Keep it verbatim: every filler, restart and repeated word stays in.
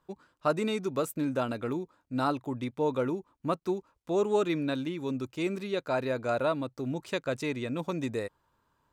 ಹದಿನೈದು ಬಸ್ ನಿಲ್ದಾಣಗಳು, ನಾಲ್ಕು ಡಿಪೋಗಳು ಮತ್ತು ಪೋರ್ವೊರಿಮ್ನಲ್ಲಿ ಒಂದು ಕೇಂದ್ರೀಯ ಕಾರ್ಯಾಗಾರ ಮತ್ತು ಮುಖ್ಯ ಕಚೇರಿಯನ್ನು ಹೊಂದಿದೆ.